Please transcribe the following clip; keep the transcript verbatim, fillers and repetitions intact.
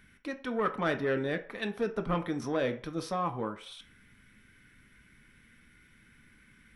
Get to work, my dear Nick, and fit the pumpkin's leg to the sawhorse.